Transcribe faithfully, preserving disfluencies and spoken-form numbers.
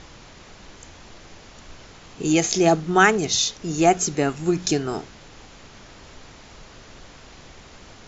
Если обманешь, я тебя выкину.